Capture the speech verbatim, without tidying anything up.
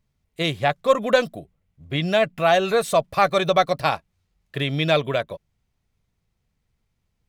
ଏ ହ୍ୟାକରଗୁଡ଼ାଙ୍କୁ ବିନା ଟ୍ରାଏଲ୍‌ରେ ସଫା କରିଦବା କଥା । କ୍ରିମିନାଲଗୁଡ଼ାକ ।